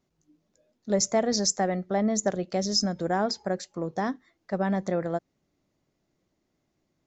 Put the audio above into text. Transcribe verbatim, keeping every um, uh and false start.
Les terres estaven plenes de riqueses naturals per explotar que van atreure l'atenció dels colonitzadors.